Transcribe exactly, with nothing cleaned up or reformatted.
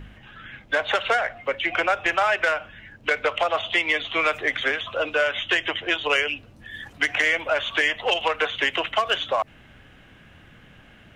That's a fact. But you cannot deny that, that the Palestinians do not exist, and the state of Israel became a state over the state of Palestine.